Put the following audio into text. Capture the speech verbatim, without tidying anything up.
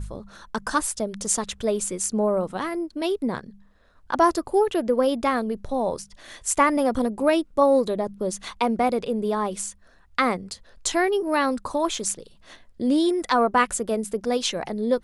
doubtful, accustomed to such places, moreover, and made none. About a quarter of the way down we paused, standing upon a great boulder that was embedded in the ice, and, turning round cautiously, leaned our backs against the glacier and looked